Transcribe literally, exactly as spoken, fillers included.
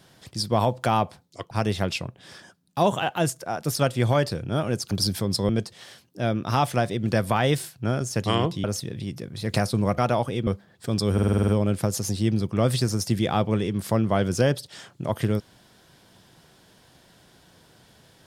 die es überhaupt gab, okay. hatte ich halt schon. Auch als das so weit wie heute, ne? Und jetzt kommt ein bisschen für unsere mit ähm, Half-Life eben der Vive, ne? Das ist ja die, uh-huh. die das, wie, ich erkläre es nur gerade auch eben für unsere Hörerinnen, falls das nicht jedem so geläufig ist, das ist die V R-Brille eben von Valve selbst und Oculus